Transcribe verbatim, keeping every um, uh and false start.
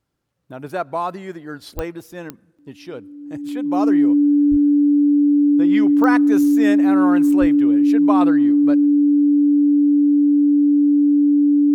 Now, does that bother you that you're enslaved to sin? It should. It should bother you. That you practice sin and are enslaved to it. It should bother you. But